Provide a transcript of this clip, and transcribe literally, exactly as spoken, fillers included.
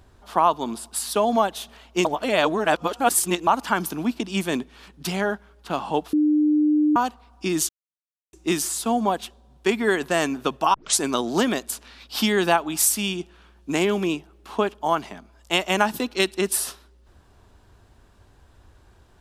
problems so much in yeah, we're at a lot of times than we could even dare to hope. God is, is so much bigger than the box and the limits here that we see Naomi put on him. And, and I think it, it's